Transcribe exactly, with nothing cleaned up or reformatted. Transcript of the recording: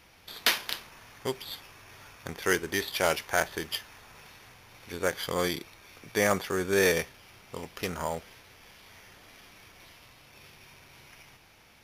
oops, and through the discharge passage, which is actually down through there, little pinhole.